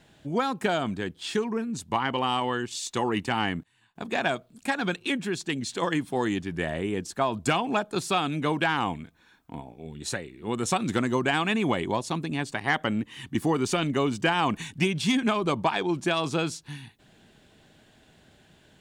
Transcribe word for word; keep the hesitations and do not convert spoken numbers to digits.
Welcome to Children's Bible Hour Story Time. I've got a kind of an interesting story for you today. It's called Don't Let the Sun Go Down. Oh, you say, well, the sun's going to go down anyway. Well, something has to happen before the sun goes down. Did you know the Bible tells us